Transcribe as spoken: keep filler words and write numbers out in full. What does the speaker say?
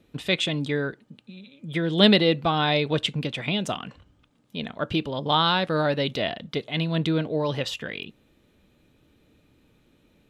In fiction, you're you're limited by what you can get your hands on. You know, are people alive or are they dead? Did anyone do an oral history?